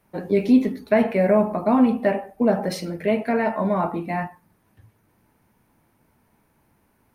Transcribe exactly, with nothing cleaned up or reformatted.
ja kiidetud väike Euroopa kaunitar ulatasime Kreekale oma abikäe.